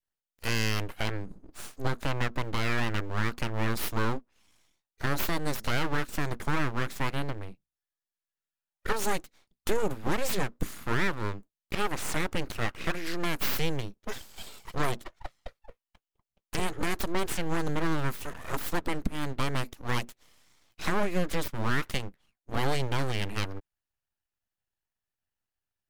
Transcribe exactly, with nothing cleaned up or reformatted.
and I'm looking up and down, and I'm walking real slow. All of a sudden, this guy walks around the corner, walks right into me. I was like, dude, what is your problem? I have a shopping cart. How did you not see me? Like, and not to mention we're in the middle of a, fl- a flipping pandemic. Like, how are you just walking willy-nilly and having